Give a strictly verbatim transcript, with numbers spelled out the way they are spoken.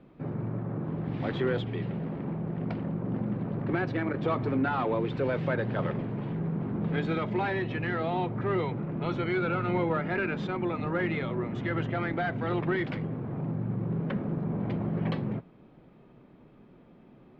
What's your airspeed? Kamansky, I'm going to talk to them now while we still have fighter cover. This is a flight engineer, all crew. Those of you that don't know where we're headed, assemble in the radio room. Skipper's coming back for a little briefing.